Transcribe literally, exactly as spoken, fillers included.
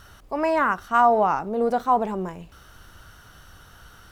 ก็ไม่อยากเข้าอ่ะไม่รู้จะเข้าไปทำไม